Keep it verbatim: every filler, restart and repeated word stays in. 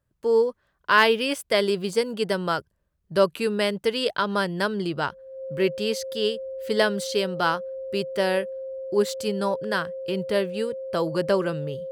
ꯄꯨ Irish ꯇꯦꯂꯤꯚꯤꯖꯟꯒꯤꯗꯃꯛ documentary ꯑꯃ ꯅꯝꯂꯤꯕ ꯕ꯭ꯔꯤꯇꯤꯁꯀꯤ ꯐꯤꯂꯝ ꯁꯦꯝꯕ ꯄꯤꯇꯔ ꯎꯁꯇꯤꯅꯣꯚꯅ ꯏꯟꯇꯔꯚ꯭ꯌꯨ ꯇꯧꯒꯗꯧꯔꯝꯃꯤ꯫